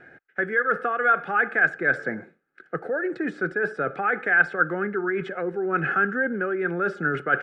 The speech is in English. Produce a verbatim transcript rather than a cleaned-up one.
Have you ever thought about podcast guesting? According to Statista, podcasts are going to reach over one hundred million listeners by